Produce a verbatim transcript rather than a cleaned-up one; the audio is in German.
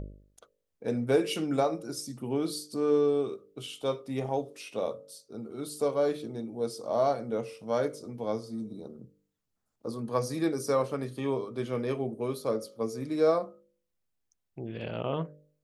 In welchem Land ist die größte Stadt die Hauptstadt? In Österreich, in den U S A, in der Schweiz, in Brasilien. Also in Brasilien ist ja wahrscheinlich Rio de Janeiro größer als Brasilia. Ja.